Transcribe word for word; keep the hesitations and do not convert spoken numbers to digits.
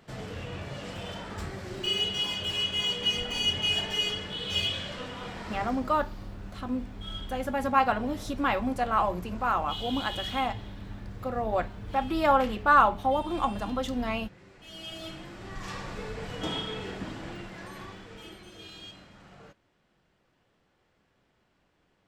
เนี่ยแล้วมึงก็ทำใจสบายๆก่อนแล้วมึงก็คิดใหม่ว่ามึงจะลาออกจริงเปล่าอ่ะเพราะว่ามึงอาจจะแค่โกรธแป๊บเดียวอะไรอย่างงี้เปล่าเพราะว่าเพิ่งออกมาจากห้องประชุมไง